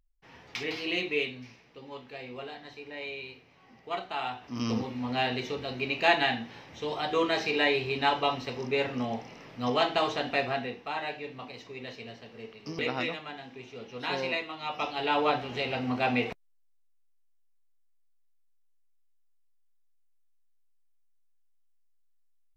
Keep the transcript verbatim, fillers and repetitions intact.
Grade eleven, tungod kay wala na sila kwarta, mm. tungod mga lisod ang ginikanan. So aduna sila hinabang sa gobyerno nga one thousand five hundred para gyud maka-eskwela sila sa grade eleven. Mm. Libre naman ang tuition. So, so na sila yung mga pang-alawan so sa ilang magamit.